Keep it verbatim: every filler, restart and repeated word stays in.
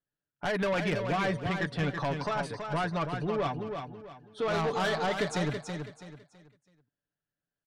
I had no idea. Why is Pinkerton called classic? Why is not the Blue Album? So I, I, I could say the.